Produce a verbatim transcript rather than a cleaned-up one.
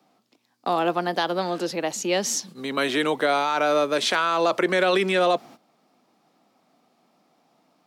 Hola, bona tarda, moltes gràcies. M'imagino que ara de deixar la primera línia de la